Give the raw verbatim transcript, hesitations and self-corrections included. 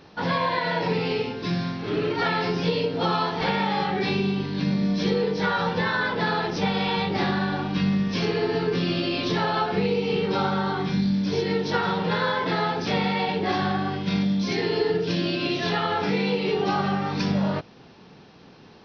Harry， 不担心我 Harry， 去找那那钱呢？去地球里我，去找那那钱呢？去地球里我。